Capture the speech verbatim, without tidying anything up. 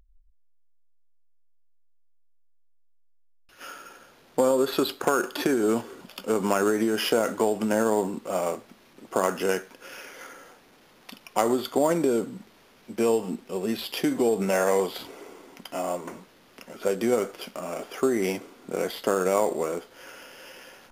Well, this is part two of my Radio Shack Golden Arrow uh, project. I was going to build at least two golden arrows, um, because I do have th uh, three that I started out with.